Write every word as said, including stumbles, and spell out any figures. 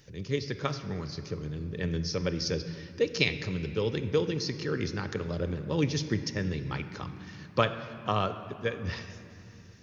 In case the customer wants to come in and, and then somebody says, they can't come in the building, building security is not going to let them in. Well, we just pretend they might come. But uh, that,